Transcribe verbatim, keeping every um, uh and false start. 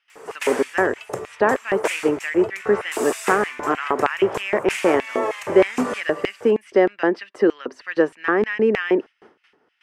So dessert. Start by saving thirty-three percent with Prime on all body care and candles. Then get a fifteen stem bunch of tulips for just nine ninety-nine.